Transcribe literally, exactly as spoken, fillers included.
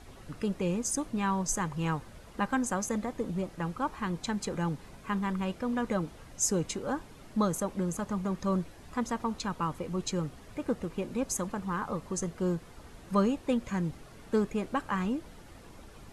kinh tế giúp nhau giảm nghèo. Bà con giáo dân đã tự nguyện đóng góp hàng trăm triệu đồng, hàng ngàn ngày công lao động, sửa chữa, mở rộng đường giao thông nông thôn, tham gia phong trào bảo vệ môi trường, tích cực thực hiện nếp sống văn hóa ở khu dân cư. Với tinh thần từ thiện bác ái,